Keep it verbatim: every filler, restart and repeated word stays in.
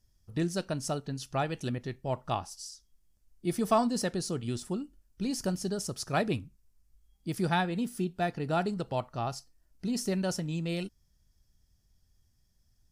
Dilzak Consultants Private Limited podcasts. If you found this episode useful, please consider subscribing. If you have any feedback regarding the podcast, please send us an email